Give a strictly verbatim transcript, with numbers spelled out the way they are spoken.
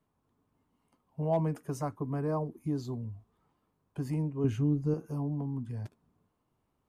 Um homem de casaco amarelo e azul, pedindo ajuda a uma mulher.